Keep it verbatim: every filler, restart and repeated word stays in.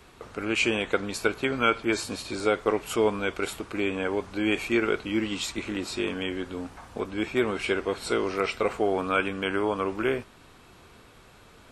привлечение к административной ответственности за коррупционные преступления. Вот две фирмы, это юридических лиц я имею в виду, вот две фирмы в Череповце уже оштрафованы на один миллион рублей.